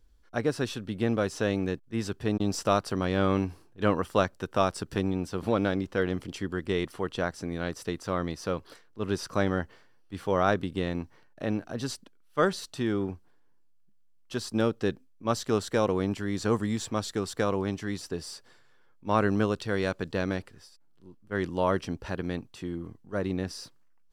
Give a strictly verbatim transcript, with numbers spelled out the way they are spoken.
I guess I should begin by saying that these opinions, thoughts are my own. They don't reflect the thoughts, opinions of one ninety-third Infantry Brigade, Fort Jackson, the United States Army. So a little disclaimer before I begin. And I just first to just note that musculoskeletal injuries, overuse musculoskeletal injuries, this modern military epidemic, this very large impediment to readiness,